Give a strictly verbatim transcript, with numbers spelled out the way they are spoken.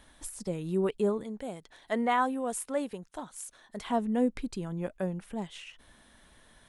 Yesterday you were ill in bed, and now you are slaving thus, and have no pity on your own flesh.